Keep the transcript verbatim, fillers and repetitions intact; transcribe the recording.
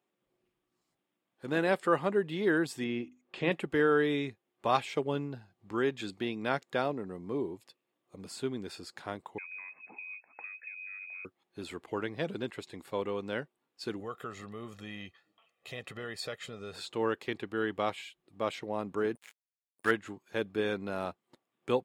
And then after a hundred years, the Canterbury-Boscawen Bridge is being knocked down and removed. I'm assuming this is Concord is reporting. Had an interesting photo in there. It said workers removed the Canterbury section of the historic Canterbury-Boscawen Bridge. The bridge had been uh, built